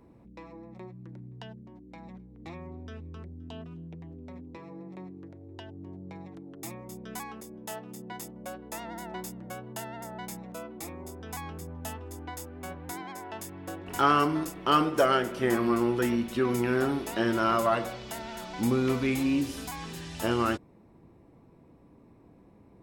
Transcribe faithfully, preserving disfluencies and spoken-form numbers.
Um, I'm Don Cameron Lee Junior and I like movies and like